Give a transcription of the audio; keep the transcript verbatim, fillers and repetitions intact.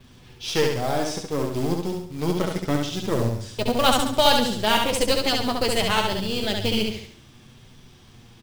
chegar esse produto no traficante de drogas. E a população pode ajudar, percebeu que tem alguma coisa errada ali naquele